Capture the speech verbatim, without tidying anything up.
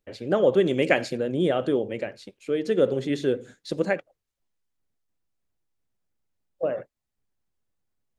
情，那我对你没感情了，你也要对我没感情，所以这个东西是是不太对。